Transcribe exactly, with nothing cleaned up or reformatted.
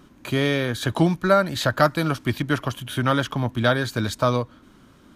que se cumplan y se acaten los principios constitucionales como pilares del Estado